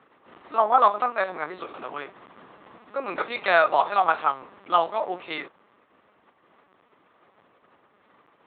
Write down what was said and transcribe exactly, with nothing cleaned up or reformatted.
เราว่าเราก็ตั้งใจทำงานที่สุดแล้วนะเว้ยก็เหมือนกับที่แกบอกให้เรามาทำเราก็โอเค